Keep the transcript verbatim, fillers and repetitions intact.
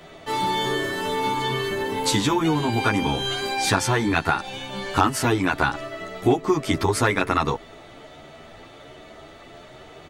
地上用の他にも車載型、艦載型、航空機搭載型など